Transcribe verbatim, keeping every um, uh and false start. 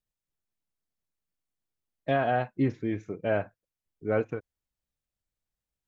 É, é, isso, isso, é. Agora você-